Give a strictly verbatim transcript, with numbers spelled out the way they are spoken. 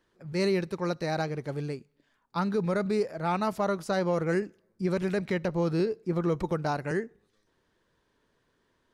வேலை எடுத்துக்கொள்ள தயாராக இருக்கவில்லை. அங்கு முரப்பி ராணா ஃபாரூக் சாஹிப் அவர்கள் இவர்களிடம் கேட்டபோது இவர்கள் ஒப்புக்கொண்டார்கள்.